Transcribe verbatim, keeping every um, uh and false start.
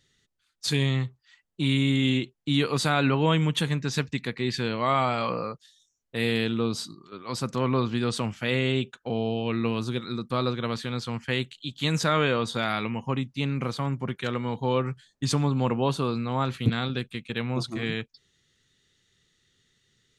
Sí, y, y, o sea, luego hay mucha gente escéptica que dice, ah, eh, los, o sea, todos los videos son fake o los, gra- todas las grabaciones son fake y quién sabe, o sea, a lo mejor y tienen razón porque a lo mejor y somos morbosos, ¿no? Al final de que queremos Ujú. que